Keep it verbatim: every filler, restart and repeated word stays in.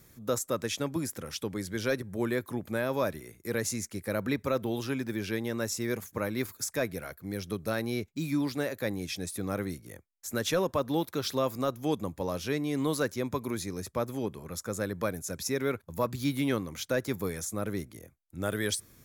достаточно быстро, чтобы избежать более крупной аварии, и российские корабли продолжили движение на север в пролив Скагеррак между Данией и южной оконечностью Норвегии. Сначала подлодка шла в надводном положении, но затем погрузилась под воду, рассказали Баренц-Обсервер в Объединенном штате ВС Норвегии. Норвежский